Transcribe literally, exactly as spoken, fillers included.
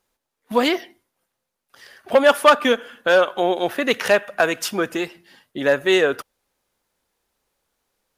Vous voyez? Première fois qu'on euh, on fait des crêpes avec Timothée, il avait... Euh,